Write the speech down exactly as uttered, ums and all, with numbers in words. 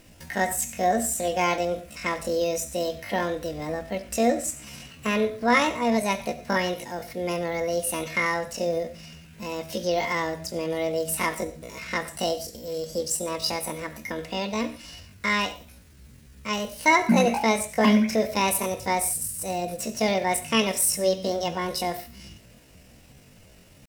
code skills regarding how to use the Chrome developer tools. And while I was at the point of memory leaks and how to uh, figure out memory leaks, how to how to take uh, heap snapshots and how to compare them, I I thought that it was going too fast, and it was uh, the tutorial was kind of sweeping a bunch of